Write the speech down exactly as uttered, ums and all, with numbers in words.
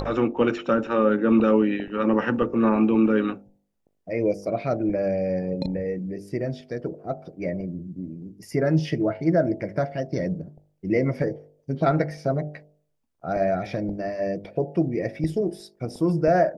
بتاعتهم الكواليتي بتاعتها جامدة أوي، أنا بحب أكون عندهم دايما. ايوه الصراحه ال- ال- السيرانش بتاعته أك... يعني السيرانش الوحيده اللي اكلتها في حياتي عدة، اللي هي ما ف- انت عندك السمك، آه، عشان آه، تحطه بيبقى فيه صوص، فالصوص ده